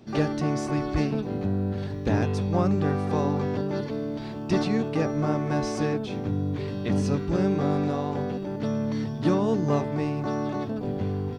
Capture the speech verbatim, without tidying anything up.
Getting sleepy, that's wonderful. Did you get my message? It's subliminal. You'll love me